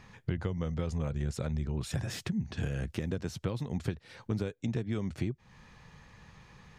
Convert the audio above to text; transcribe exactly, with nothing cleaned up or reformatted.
Willkommen beim Börsenradio, hier ist Andi Groß. Ja, das stimmt. Äh, geändertes Börsenumfeld. Unser Interview im Februar